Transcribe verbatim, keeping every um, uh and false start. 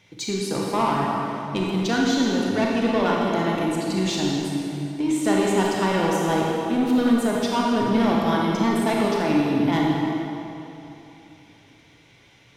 two so far, in conjunction with reputable academic institutions. These studies have titles like Influence of Chocolate Milk on Intense Cycle Training and